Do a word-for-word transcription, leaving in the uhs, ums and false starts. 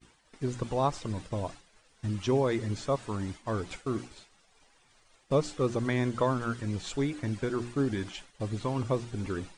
is the blossom of thought, and joy and suffering are its fruits. Thus does a man garner in the sweet and bitter fruitage of his own husbandry.